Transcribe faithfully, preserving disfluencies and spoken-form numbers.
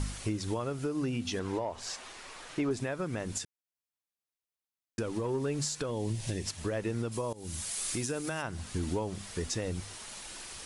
He's one of the Legion lost. He was never meant to. He's a rolling stone, and it's bred in the bone. He's a man who won't fit in.